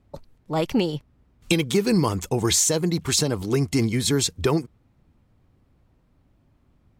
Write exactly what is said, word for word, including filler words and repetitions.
like me. In a given month, over seventy percent of LinkedIn users don't